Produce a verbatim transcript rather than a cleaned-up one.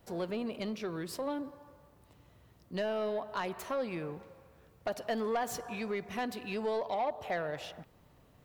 living in Jerusalem? No, I tell you, but unless you repent, you will all perish.